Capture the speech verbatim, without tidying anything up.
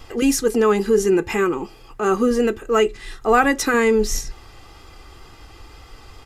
at least with knowing who's in the panel. Uh, who's in the, like, a lot of times